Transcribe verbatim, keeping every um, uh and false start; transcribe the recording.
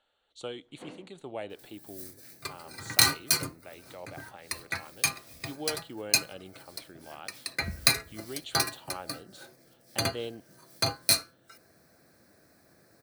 So if you think of the way that people um, save and they go about planning their retirement, you work, you earn an income through life, you reach retirement, and then